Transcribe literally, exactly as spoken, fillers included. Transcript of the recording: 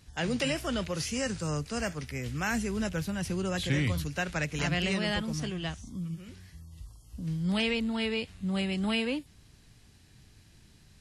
¿Algún teléfono, por cierto, doctora? Porque más de una persona seguro va a querer sí. consultar para que le amplíen. A ver, le voy a dar un, un celular. Uh-huh. nueve nueve nueve nueve